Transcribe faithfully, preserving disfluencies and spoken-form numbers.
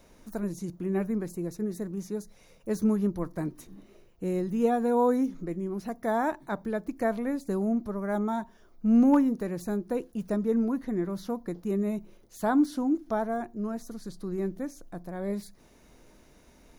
transdisciplinar de investigación y servicios es muy importante. El día de hoy venimos acá a platicarles de un programa muy interesante y también muy generoso que tiene Samsung para nuestros estudiantes a través